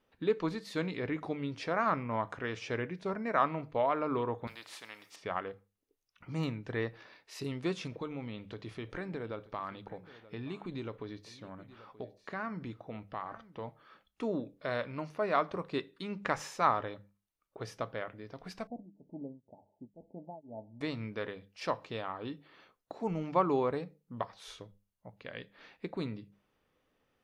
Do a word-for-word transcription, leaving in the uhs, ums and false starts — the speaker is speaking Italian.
le posizioni ricominceranno a crescere, ritorneranno un po' alla loro condizione iniziale. Mentre se invece in quel momento ti fai prendere dal panico e liquidi la posizione o cambi comparto, tu eh, non fai altro che incassare questa perdita. Questa perdita tu la incassi perché vai a vendere ciò che hai con un valore basso, ok? E quindi